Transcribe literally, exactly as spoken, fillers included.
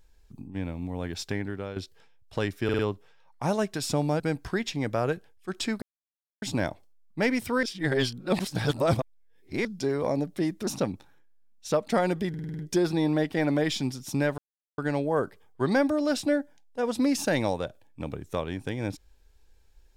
you know, more like a standardized play field. I liked it so much. I've been preaching about it for two years now, maybe three years. You do on the P three system. Stop trying to be Disney and make animations. It's never going to work. Remember, listener? That was me saying all that. Nobody thought anything, and it's